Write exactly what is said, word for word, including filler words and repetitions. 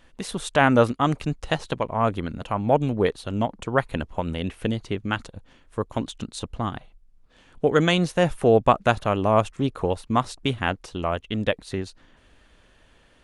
This will stand as an uncontestable argument that our modern wits are not to reckon upon the infinity of matter for a constant supply. What remains therefore but that our last recourse must be had to large indexes,